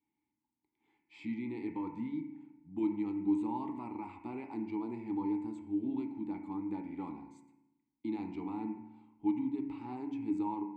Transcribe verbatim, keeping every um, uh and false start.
شیرین عبادی بنیانگذار و رهبر انجمن حمایت از حقوق کودکان در ایران است. این انجمن حدود پنج هزار